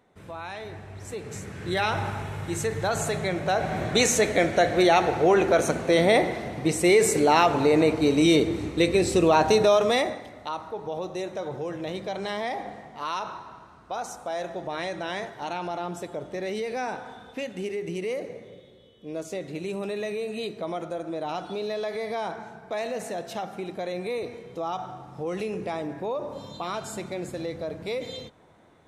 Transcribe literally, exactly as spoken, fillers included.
Five six या इसे दस सेकंड तक बीस सेकंड तक भी आप होल्ड कर सकते हैं विशेष लाभ लेने के लिए। लेकिन शुरुआती दौर में आपको बहुत देर तक होल्ड नहीं करना है। आप बस पैर को बाएं दाएं आराम आराम से करते रहिएगा। फिर धीरे धीरे नसें ढीली होने लगेंगी, कमर दर्द में राहत मिलने लगेगा, पहले से अच्छा फील करेंगे। तो आप होल्डिंग टाइम को पाँच सेकंड से लेकर के